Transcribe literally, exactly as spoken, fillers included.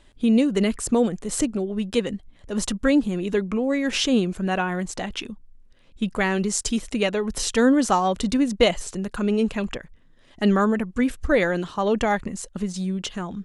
He knew the next moment the signal would be given that was to bring him either glory or shame from that iron statue. He ground his teeth together with stern resolve to do his best in the coming encounter, and murmured a brief prayer in the hollow darkness of his huge helm.